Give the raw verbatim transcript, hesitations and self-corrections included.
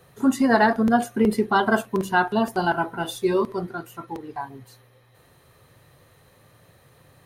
És considerat un dels principals responsables de la repressió contra els republicans.